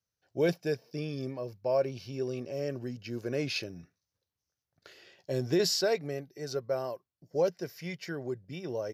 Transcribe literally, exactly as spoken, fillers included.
with the theme of body healing and rejuvenation. And this segment is about what the future would be like